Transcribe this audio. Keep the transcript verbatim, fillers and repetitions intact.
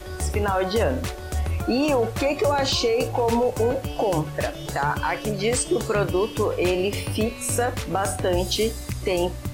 esse final de ano. E o que que eu achei como um contra, tá? Aqui diz que o produto ele fixa bastante tempo